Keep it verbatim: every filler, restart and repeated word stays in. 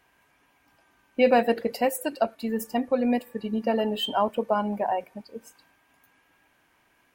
Hierbei wird getestet, ob dieses Tempolimit für die niederländischen Autobahnen geeignet ist.